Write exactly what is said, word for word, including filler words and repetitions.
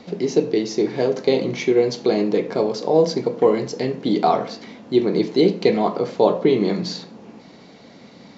is a basic healthcare insurance plan that covers all Singaporeans and P Rs, even if they cannot afford premiums.